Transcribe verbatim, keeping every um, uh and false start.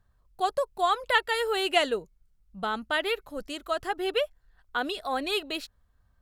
কত কম টাকায় হয়ে গেল! বাম্পারের ক্ষতির কথা ভেবে আমি অনেক বেশি